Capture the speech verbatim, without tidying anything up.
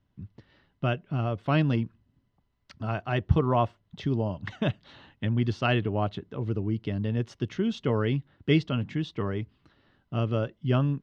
But uh, finally, uh, I put her off too long, and we decided to watch it over the weekend. And it's the true story, based on a true story, of a young